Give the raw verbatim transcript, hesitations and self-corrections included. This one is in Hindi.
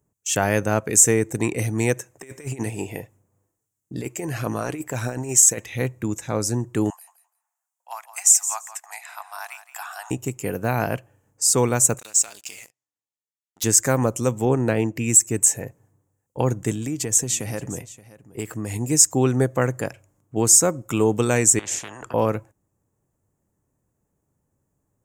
शायद आप इसे इतनी अहमियत देते ही नहीं हैं, लेकिन हमारी कहानी सेट है दो हज़ार दो में, और इस वक्त में हमारी कहानी के किरदार सोलह सत्रह साल के हैं, जिसका मतलब वो नाइन्टीज़ किड्स हैं। और दिल्ली जैसे शहर में एक महंगे स्कूल में पढ़कर वो सब ग्लोबलाइजेशन और